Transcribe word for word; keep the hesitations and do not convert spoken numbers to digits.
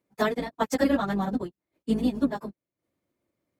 താഴത്തിന് പച്ചക്കറികൾ വാങ്ങാൻ മറന്നുപോയി. ഇന്നിനി എന്തുണ്ടാക്കും?